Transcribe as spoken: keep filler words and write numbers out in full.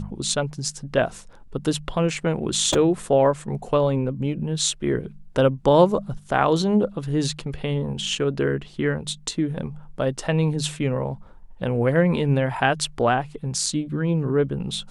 was sentenced to death, but this punishment was so far from quelling the mutinous spirit that above a thousand of his companions showed their adherence to him by attending his funeral and wearing in their hats black and sea green ribbons